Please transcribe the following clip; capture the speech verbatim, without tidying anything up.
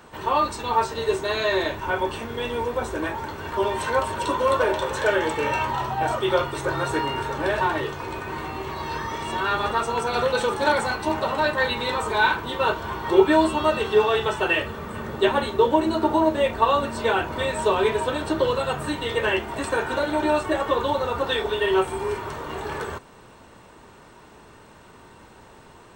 川内の走りですね。はい、もう懸命に動かしてね、この差がつくところで力を入れてスピードアップして離していくんですよね。はい、さあまたその差がどうでしょう。福永さん、ちょっと離れたように見えますが、今ごびょう差まで広がりましたね。やはり上りのところで川内がペースを上げて、それにちょっと小田がついていけない。ですから下り寄りをして、あとはどうなのかということになります。